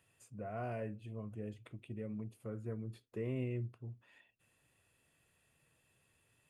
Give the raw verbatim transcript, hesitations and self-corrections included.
cidade, uma viagem que eu queria muito fazer há muito tempo.